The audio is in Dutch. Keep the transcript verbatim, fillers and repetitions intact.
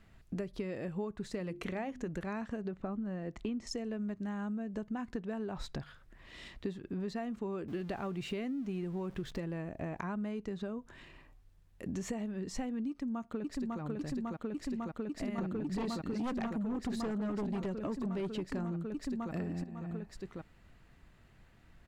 dat je hoortoestellen krijgt, het dragen ervan, het instellen met name, dat maakt het wel lastig. Dus we zijn voor de, de audiciën die de hoortoestellen uh, aanmeten en zo, Dan zijn we, zijn we niet de makkelijkste klanten. Niet de makkelijkste klanten. Dus je hebt eigenlijk een hoortoestel nodig die dat ook een beetje kan.